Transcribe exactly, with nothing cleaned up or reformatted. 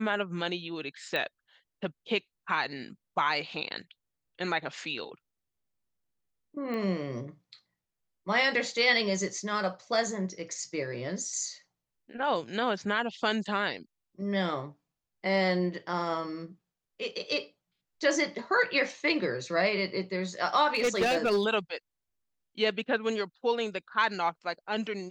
amount of money you would accept to pick cotton by hand in like a field? Hmm. My understanding is it's not a pleasant experience. No, no, it's not a fun time. No. And um it, it does it hurt your fingers, right? It, it there's uh, It obviously does a the little bit. Yeah, because when you're pulling the cotton off, like under